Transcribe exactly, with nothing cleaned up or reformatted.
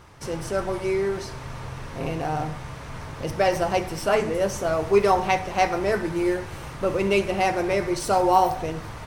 In several years, and uh, as bad as I hate to say this, uh, we don't have to have them every year, but we need to have them every so often.